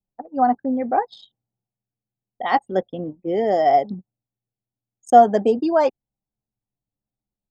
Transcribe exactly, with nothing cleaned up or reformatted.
Oh, you wanna clean your brush? That's looking good. So the baby wipe